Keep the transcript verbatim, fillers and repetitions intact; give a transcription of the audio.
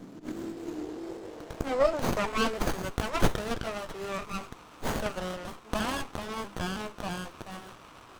Его не поймали из-за того, что я говорила в это время. Да, да, да, да, да.